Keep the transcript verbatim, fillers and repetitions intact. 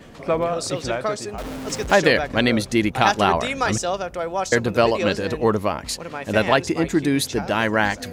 Hi there, my name is Didi Kotlauer. I'm a development at Ortovox, and I'd like to introduce the Diract